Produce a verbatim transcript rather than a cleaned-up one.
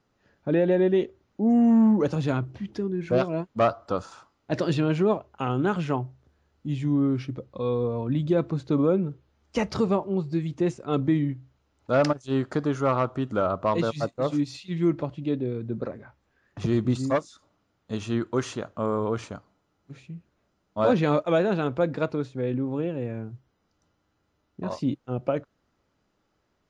Allez, allez, allez, allez. Ouh, attends, j'ai un putain de joueur là. Bah, tof. Attends, j'ai un joueur à un argent. Il joue, euh, je sais pas, euh, en Liga Postobon. quatre-vingt-onze de vitesse, un B U. Ouais, moi j'ai eu que des joueurs rapides là, à part Berbatov. J'ai eu Silvio, le portugais de, de Braga. J'ai eu Bistros et j'ai eu Oshia. Euh, Oshia. Oshia. Ouais. Oh, j'ai un... Ah bah là, j'ai un pack gratos, tu vas aller l'ouvrir et... Euh... Merci, oh. Un pack.